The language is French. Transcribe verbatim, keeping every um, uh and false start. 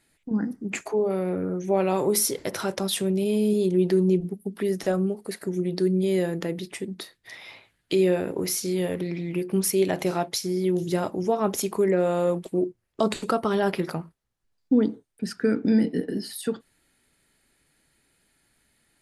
Ouais. Du coup, euh, voilà, aussi être attentionné et lui donner beaucoup plus d'amour que ce que vous lui donniez euh, d'habitude. Et euh, aussi euh, lui conseiller la thérapie ou bien voir un psychologue ou en tout cas parler à quelqu'un. Oui, parce que mais, euh, sur